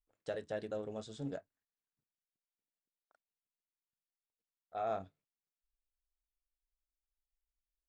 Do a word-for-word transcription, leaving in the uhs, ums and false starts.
Cari-cari tahu rumah susun nggak? Ah,